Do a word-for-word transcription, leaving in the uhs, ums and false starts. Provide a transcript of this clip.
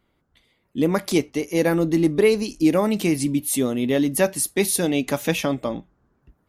Le macchiette erano delle brevi, ironiche esibizioni realizzate spesso nei café chantant.